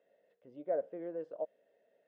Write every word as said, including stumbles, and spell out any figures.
because you got to figure this all